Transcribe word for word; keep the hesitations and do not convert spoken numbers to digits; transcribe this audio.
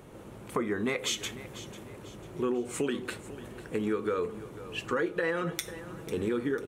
for your next little fleek. And you'll go straight down and you'll hear it